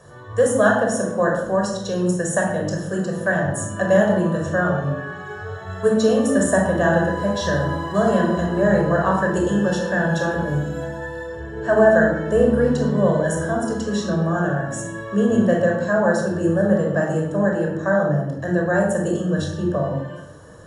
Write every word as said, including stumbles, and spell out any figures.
This lack of support forced James the Second to flee to France, abandoning the throne. With James the Second out of the picture, William and Mary were offered the English crown jointly. However, they agreed to rule as constitutional monarchs, meaning that their powers would be limited by the authority of Parliament and the rights of the English people.